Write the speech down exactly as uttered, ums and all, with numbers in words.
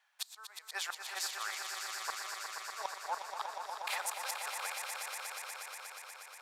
Survey of Israel's history.